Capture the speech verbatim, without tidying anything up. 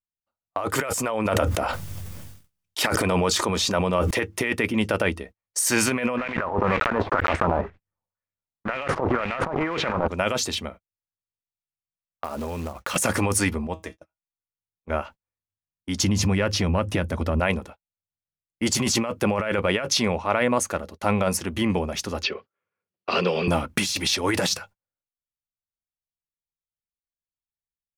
悪辣な女だった。客の持ち込む品物は徹底的に叩いて、スズメの涙ほどの金しか貸さない。流すときは情け容赦もなく流してしまう。あの女は家策も随分持っていた。が、一日も家賃を待ってやったことはないのだ。一日待ってもらえれば家賃を払えますからと嘆願する貧乏な人たちを、あの女はビシビシ追い出した。